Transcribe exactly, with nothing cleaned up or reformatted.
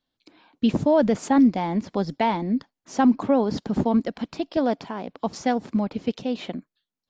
Before the sun dance was banned, some crows performed a particular type of self-mortification.